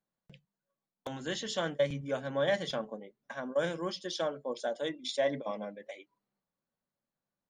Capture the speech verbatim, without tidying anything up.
آموزششان دهید یا حمایتشان کنید و همراه رشدشان فرصتهای بیشتری به آنان بدهید.